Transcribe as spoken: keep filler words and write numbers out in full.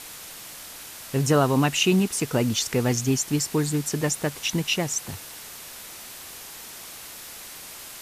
В деловом общении психологическое воздействие используется достаточно часто.